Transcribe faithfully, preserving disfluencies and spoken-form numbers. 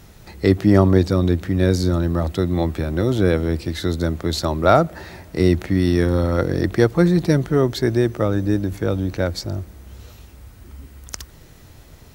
Et puis en mettant des punaises dans les marteaux de mon piano, j'avais quelque chose d'un peu semblable. Et puis, euh, et puis après, j'étais un peu obsédé par l'idée de faire du clavecin.